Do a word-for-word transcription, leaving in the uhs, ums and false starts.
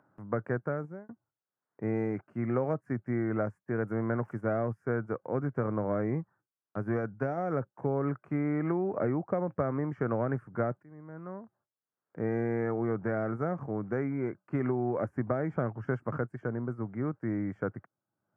בקטע הזה, כי לא רציתי להסתיר את זה ממנו, כי זה היה עושה את זה עוד יותר נוראי, אז הוא ידע על הכל כאילו, היו כמה פעמים שנורא נפגעתי ממנו, הוא יודע על זה, אנחנו די, כאילו, הסיבה היא שאנחנו שש וחצי שנים בזוגיות היא שהתקשורת